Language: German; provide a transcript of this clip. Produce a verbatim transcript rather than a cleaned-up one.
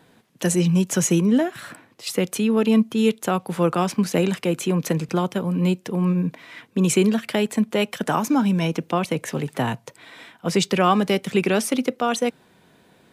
Das ist nicht so sinnlich. Das ist sehr zielorientiert. Sag auf Orgasmus, eigentlich geht es hier um zu entladen und nicht um meine Sinnlichkeit zu entdecken. Das mache ich mehr in der Paarsexualität. Also ist der Rahmen dort ein bisschen grösser in der Paarsexualität.